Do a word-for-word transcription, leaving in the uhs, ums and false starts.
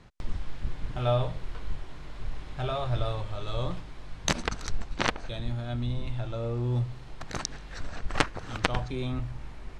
Hello, hello, hello, hello. Can you hear me? Hello. I'm talking.